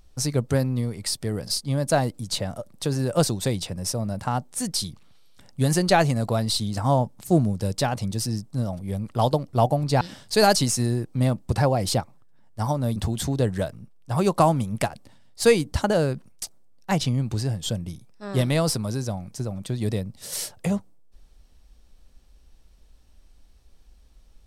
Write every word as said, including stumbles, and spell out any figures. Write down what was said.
是一个 brand new experience， 因为在以前就是二十五岁以前的时候呢，他自己原生家庭的关系，然后父母的家庭就是那种原劳动劳工家，所以他其实没有不太外向，然后呢突出的人，然后又高敏感，所以他的爱情运不是很顺利，嗯、也没有什么这种这种就是有点哎呦。